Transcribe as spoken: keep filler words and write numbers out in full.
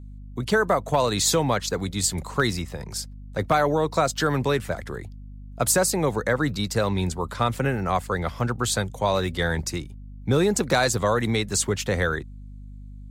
We care about quality so much that we do some crazy things, like buy a world-class German blade factory. Obsessing over every detail means we're confident in offering a one hundred percent quality guarantee. Millions of guys have already made the switch to Harry.